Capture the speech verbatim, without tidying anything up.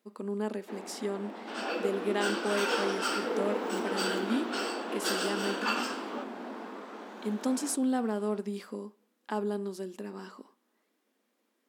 con una reflexión del gran poeta y escritor Ibrahim Ali que se llama El trabajo. Entonces un labrador dijo: háblanos del trabajo.